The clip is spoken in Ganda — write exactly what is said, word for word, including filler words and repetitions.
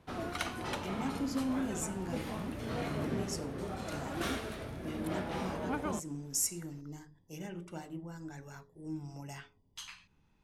Ennaku z'omwezi nga omwezi ogwokutaano lwe lunaku lw'abakozi mu nsi yonna era lutwalibwa nga lwa kuwummula.